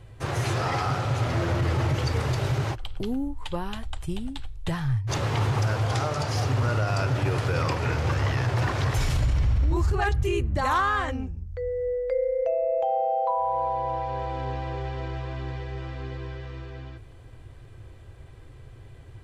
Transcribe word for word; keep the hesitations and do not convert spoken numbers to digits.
Uhvati dan. Na talasima Radio Beograda jedan. Uhvati dan.